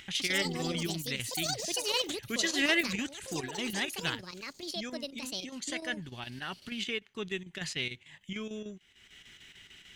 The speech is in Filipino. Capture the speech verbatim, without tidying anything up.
share mo yung blessings. Which is very beautiful. I like that. Yung, yung second one, na-appreciate ko din kasi yung